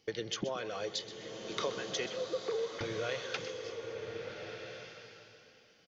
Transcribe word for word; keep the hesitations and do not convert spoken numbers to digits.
Within twilight, he commented, "Do they?"